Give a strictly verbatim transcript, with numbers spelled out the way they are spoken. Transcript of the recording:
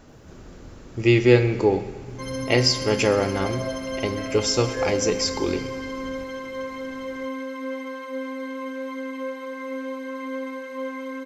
Vivien Goh, S Rajaratnam and Joseph Isaac Schooling.